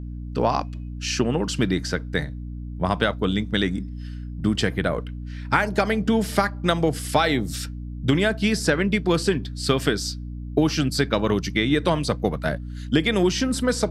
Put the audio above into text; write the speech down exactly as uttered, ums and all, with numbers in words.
तो आप show notes में देख सकते हैं, वहां पे आपको लिंक मिलेगी, do check it out. And coming to fact number five, दुनिया की सेवेंटी परसेंट सर्फेस ओशन से कवर हो चुकी है, ये तो हम सबको पता है, लेकिन ओशंस में सब